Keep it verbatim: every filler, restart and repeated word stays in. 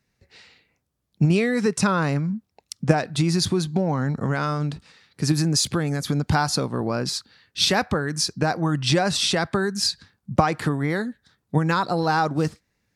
Near the time that Jesus was born, around, because it was in the spring, that's when the Passover was, shepherds that were just shepherds by career were not allowed with